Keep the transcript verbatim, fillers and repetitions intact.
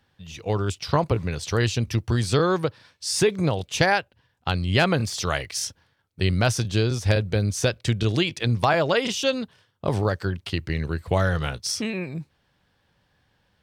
orders Trump administration to preserve Signal chat on Yemen strikes. The messages had been set to delete in violation of record-keeping requirements. Hmm.